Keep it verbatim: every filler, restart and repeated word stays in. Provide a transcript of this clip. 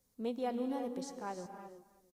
Media luna de pescado.